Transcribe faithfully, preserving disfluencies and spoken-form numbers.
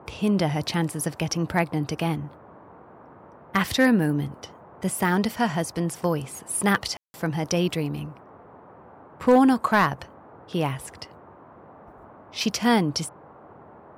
to hinder her chances of getting pregnant again. After a moment, the sound of her husband's voice snapped her from her daydreaming. "Prawn or crab?" he asked. She turned to